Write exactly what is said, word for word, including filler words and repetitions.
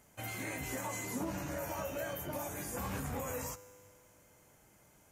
Can't count, two to my left, pocket, something's what it's